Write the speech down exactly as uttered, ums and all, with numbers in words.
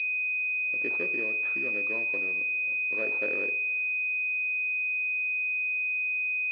Okay, so you have your tree on the ground for the right side right